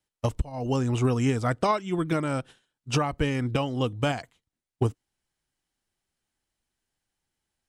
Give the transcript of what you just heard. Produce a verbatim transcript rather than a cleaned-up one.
of Paul Williams really is. I thought you were going to drop in Don't Look Back with